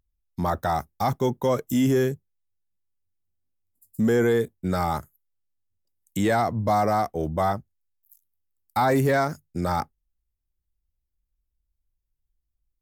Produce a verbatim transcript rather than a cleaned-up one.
maka akụkọ ihe mere na ya bara ụba, ahịa na